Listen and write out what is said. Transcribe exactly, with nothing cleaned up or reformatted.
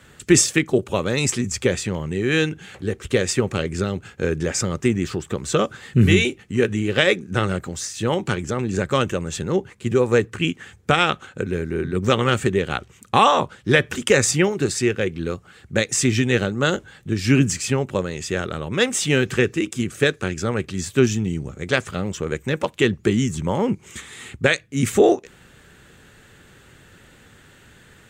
spécifiques aux provinces. L'éducation en est une, l'application, par exemple, euh, de la santé, des choses comme ça. Mm-hmm. Mais il y a des règles dans la Constitution, par exemple, les accords internationaux, qui doivent être pris par le, le, le gouvernement fédéral. Or, l'application de ces règles-là, ben, c'est généralement de juridiction provinciale. Alors, même s'il y a un traité qui est fait, par exemple, avec les États-Unis ou avec la France ou avec n'importe quel pays du monde, ben, il faut...